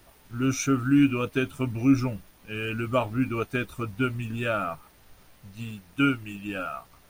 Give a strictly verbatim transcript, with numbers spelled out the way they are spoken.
Le chevelu doit être Brujon, et le barbu doit être deux milliards, dit deux milliards.